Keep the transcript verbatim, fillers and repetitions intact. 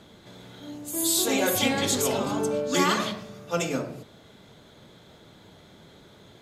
Say, uh, Jim just called. Yeah? Really? Honey, um,